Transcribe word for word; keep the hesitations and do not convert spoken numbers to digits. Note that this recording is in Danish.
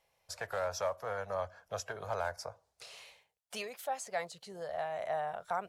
skal gøres op, når, når støvet har lagt sig. Det er jo ikke første gang, Tyrkiet er, er ramt